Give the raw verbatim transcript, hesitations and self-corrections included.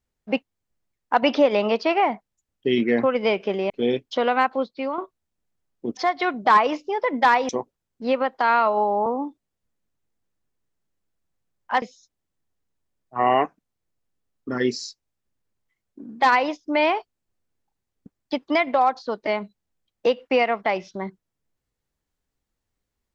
अभी अभी खेलेंगे, ठीक है। ठीक है। थोड़ी देर के लिए। ओके। चलो मैं पूछती हूँ। पूछ। अच्छा, जो डाइस नहीं होता डाइस, चो। ये बताओ। अस, हाँ। नाइस। डाइस में कितने डॉट्स होते हैं एक पेयर ऑफ डाइस में?